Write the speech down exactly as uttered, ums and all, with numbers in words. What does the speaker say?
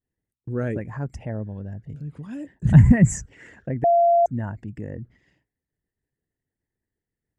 Right. Like, how terrible would that be? Like, what? Like, that would not be good.